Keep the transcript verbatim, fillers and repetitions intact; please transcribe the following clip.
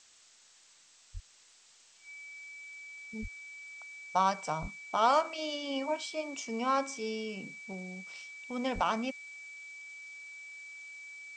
음, 맞아. 마음이 훨씬 중요하지. 뭐, 돈을 많이